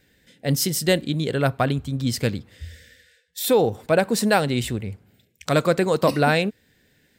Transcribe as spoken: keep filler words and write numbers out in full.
And since then, ini adalah paling tinggi sekali. So, pada aku senang je isu ni. Kalau kau tengok top line,